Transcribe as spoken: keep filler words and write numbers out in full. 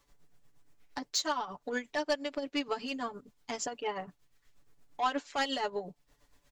अच्छा, उल्टा करने पर भी वही नाम, ऐसा क्या है? और फल है वो?